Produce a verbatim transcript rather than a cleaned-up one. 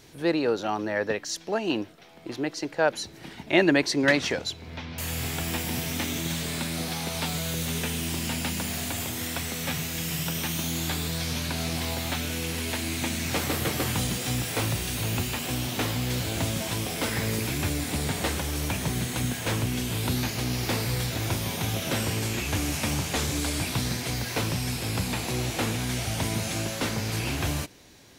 videos on there that explain these mixing cups and the mixing ratios.